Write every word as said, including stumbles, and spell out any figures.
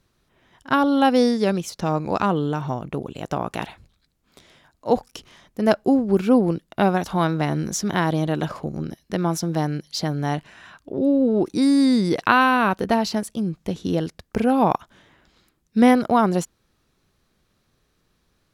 Alla vi gör misstag och alla har dåliga dagar. Och den där oron över att ha en vän som är i en relation där man som vän känner oh, i, ah, det där känns inte helt bra. Men å andra